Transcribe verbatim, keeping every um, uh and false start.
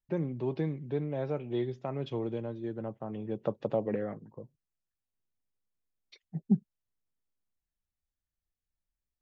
दिन दो तीन दिन ऐसा रेगिस्तान में छोड़ देना चाहिए बिना पानी के, तब पता पड़ेगा उनको।